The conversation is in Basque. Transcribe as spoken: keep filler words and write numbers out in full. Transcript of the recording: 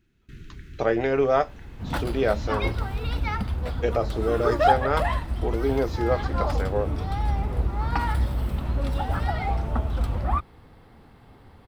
Trainerua zuria zen, eta zubera izena urdinez idatzita zegoen.